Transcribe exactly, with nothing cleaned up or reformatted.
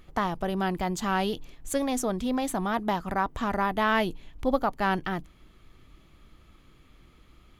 แต่ปริมาณการใช้ซึ่งในส่วนที่ไม่สามารถแบกรับภาระได้ผู้ประกอบการอาจ